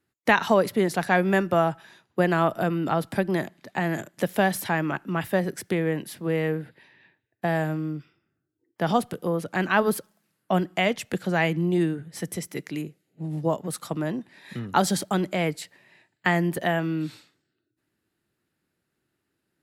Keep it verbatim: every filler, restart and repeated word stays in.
that whole experience, like I remember when I um I was pregnant, and the first time, my first experience with um the hospitals, and I was on edge because I knew statistically what was common. Mm. I was just on edge, and um